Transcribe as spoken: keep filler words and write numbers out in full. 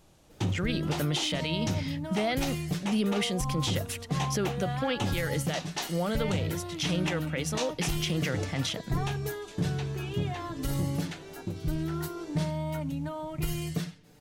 street with a machete, then the emotions can shift. So the point here is that one of the ways to change your appraisal is to change your attention.